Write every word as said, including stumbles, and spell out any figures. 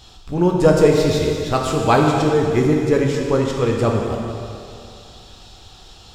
পুনর্যাচাই শেষে সাতশো বাইশ জনের গেজেট জারির সুপারিশ করে জাবকা।